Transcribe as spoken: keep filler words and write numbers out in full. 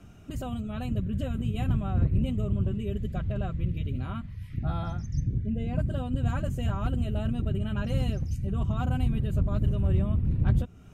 twenty செவனுக்கு மேலே இந்த பிரிட்ஜை வந்து ஏன் நம்ம இந்தியன் கவர்மெண்ட் வந்து எடுத்து கட்டலை அப்படின்னு கேட்டிங்கன்னா, இந்த இடத்துல வந்து வேலை செய்கிற ஆளுங்க எல்லாருமே பார்த்திங்கன்னா நிறைய ஏதோ ஹாரரான இமேஜஸை பார்த்துருக்க மாதிரியும் ஆக்சுவலாக